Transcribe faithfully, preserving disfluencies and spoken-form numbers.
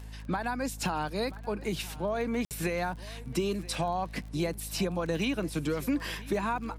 Mein Name ist Tarek und ich freue mich sehr, den Talk jetzt hier moderieren zu dürfen. Wir haben